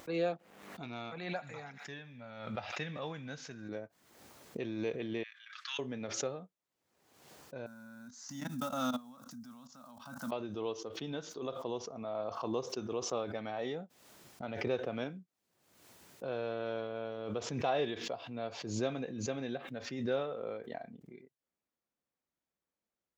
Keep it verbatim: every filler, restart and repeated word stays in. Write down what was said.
ليه انا ليه لا يعني بحترم بحترم قوي الناس اللي اللي بتطور من نفسها آه، سيان بقى وقت الدراسة أو حتى بعد الدراسة. في ناس تقول لك خلاص أنا خلصت دراسة جامعية أنا كده تمام. آه، بس أنت عارف إحنا في الزمن الزمن اللي إحنا فيه ده آه، يعني